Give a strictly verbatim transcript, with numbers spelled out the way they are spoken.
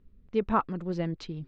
The apartment was empty.